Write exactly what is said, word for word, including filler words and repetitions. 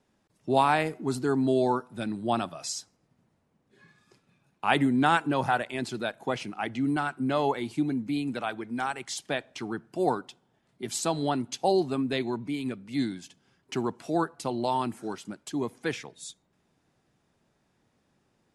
Why was there more than one of us? I do not know how to answer that question. I do not know a human being that I would not expect to report if someone told them they were being abused, to report to law enforcement, to officials.